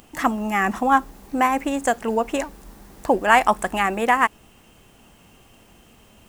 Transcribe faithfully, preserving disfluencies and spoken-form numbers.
ทำงานเพราะว่าแม่พี่จะรู้ว่าพี่ถูกไล่ออกจากงานไม่ได้